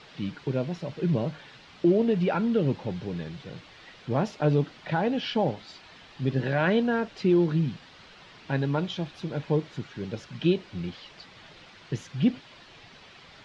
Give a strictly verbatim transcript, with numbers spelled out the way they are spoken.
oder was auch immer, ohne die andere Komponente. Du hast also keine Chance, mit reiner Theorie eine Mannschaft zum Erfolg zu führen. Das geht nicht. Es gibt